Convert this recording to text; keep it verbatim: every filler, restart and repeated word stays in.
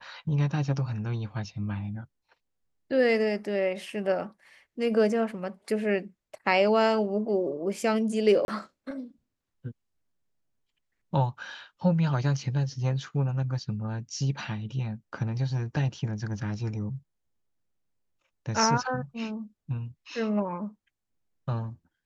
应该大家都很乐意花钱买的。对对对，是的，那个叫什么，就是台湾五股香鸡柳。嗯哦，后面好像前段时间出了那个什么鸡排店，可能就是代替了这个炸鸡柳的市啊，场。嗯是吗？嗯。